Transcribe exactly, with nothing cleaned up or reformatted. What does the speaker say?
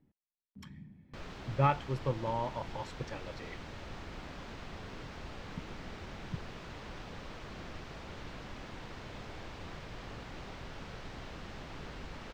That was the law of hospitality.